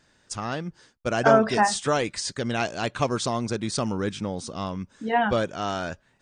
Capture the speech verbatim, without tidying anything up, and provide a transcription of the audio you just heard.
time, but I don't okay. get strikes. I mean, I, I cover songs, I do some originals. Um, yeah. But uh,